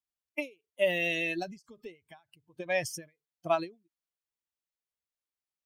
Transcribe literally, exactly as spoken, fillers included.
e eh, la discoteca, che poteva essere tra le undici